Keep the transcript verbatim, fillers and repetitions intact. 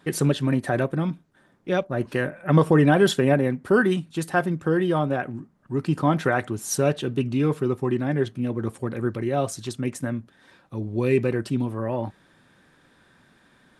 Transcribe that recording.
get so much money tied up in them. Yep, like uh, I'm a 49ers fan, and Purdy, just having Purdy on that r- rookie contract was such a big deal for the 49ers being able to afford everybody else. It just makes them a way better team overall.